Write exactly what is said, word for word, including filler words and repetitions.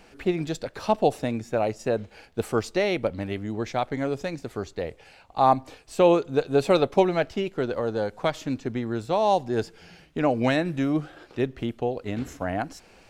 Repeating just a couple things that I said the first day, but many of you were shopping other things the first day. Um, so the, the sort of the problématique or the, or the question to be resolved is, you know, when do did people in France